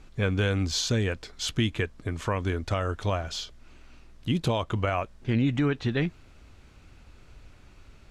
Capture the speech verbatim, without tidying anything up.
and then say it, speak it in front of the entire class. You talk about... Can you do it today?